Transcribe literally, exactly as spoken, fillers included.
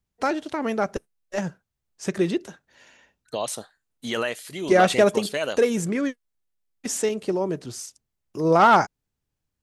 metade do tamanho da Terra. Você acredita? Nossa. E ela é frio? Que eu Lá acho tem que ela tem atmosfera? três mil e cem quilômetros. Lá